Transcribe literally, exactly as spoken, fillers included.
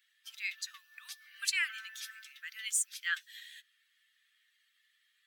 뒤를 처음으로 호재 알리는 기획을 마련했습니다.